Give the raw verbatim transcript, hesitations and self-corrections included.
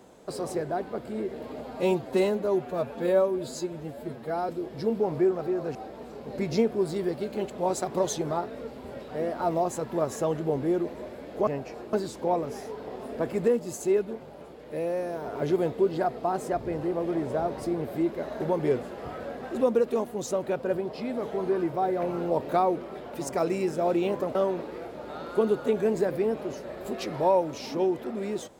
A sociedade para que entenda o papel e o significado de um bombeiro na vida da gente. Pedir, inclusive, aqui que a gente possa aproximar é, a nossa atuação de bombeiro com a gente, com as escolas, para que desde cedo é, a juventude já passe a aprender e valorizar o que significa o bombeiro. Os bombeiros têm uma função que é preventiva, quando ele vai a um local, fiscaliza, orienta, quando tem grandes eventos, futebol, show, tudo isso.